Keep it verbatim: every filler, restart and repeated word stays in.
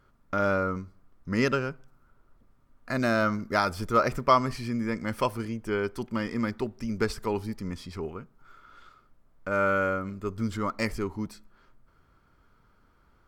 Uh, meerdere. En uh, ja, er zitten wel echt een paar missies in die denk ik mijn favoriete, tot mijn, in mijn top tien beste Call of Duty missies horen. Uh, dat doen ze gewoon echt heel goed.